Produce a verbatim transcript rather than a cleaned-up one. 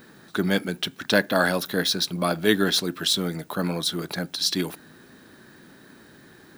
commitment to protect our healthcare system by vigorously pursuing the criminals who attempt to steal.